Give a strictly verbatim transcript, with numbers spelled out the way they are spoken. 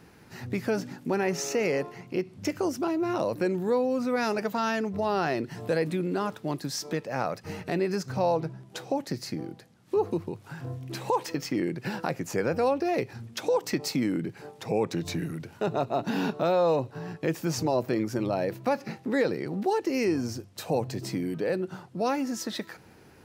Because when I say it, it tickles my mouth and rolls around like a fine wine that I do not want to spit out. And it is called tortitude. Ooh, tortitude. I could say that all day. Tortitude. Tortitude. Oh, it's the small things in life. But really, what is tortitude? And why is it such a